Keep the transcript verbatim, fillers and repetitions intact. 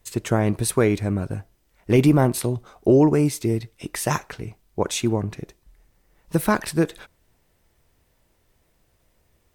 to try and persuade her mother. Lady Mansell always did exactly what she wanted. The fact that